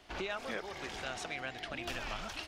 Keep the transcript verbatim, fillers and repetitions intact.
Yeah, I'm on board with uh, something around the twenty minute mark.